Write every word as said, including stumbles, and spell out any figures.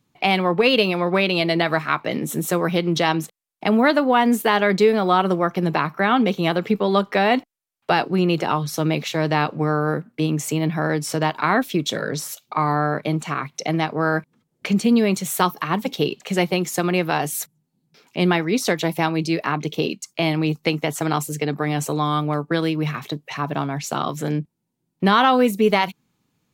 And we're waiting and we're waiting and it never happens. And so we're hidden gems. And we're the ones that are doing a lot of the work in the background, making other people look good. But we need to also make sure that we're being seen and heard so that our futures are intact and that we're continuing to self-advocate. Because I think so many of us, in my research, I found we do abdicate and we think that someone else is going to bring us along where really we have to have it on ourselves and not always be that